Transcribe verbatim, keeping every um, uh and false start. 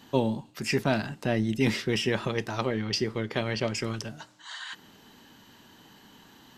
哦，不吃饭，但一定说是会打会儿游戏或者看会儿小说的。